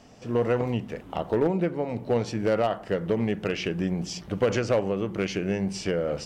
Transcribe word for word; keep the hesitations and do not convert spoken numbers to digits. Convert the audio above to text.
Reunite. Acolo unde vom considera că domnii președinți, după ce s-au văzut președinți